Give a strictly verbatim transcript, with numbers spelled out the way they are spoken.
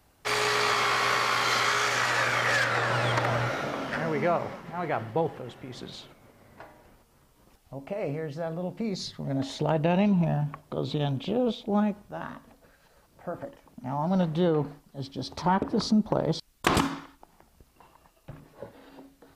There we go. Now I got both those pieces. Okay, here's that little piece. We're going to slide that in here. Goes in just like that. Perfect. Now all I'm going to do is just tack this in place.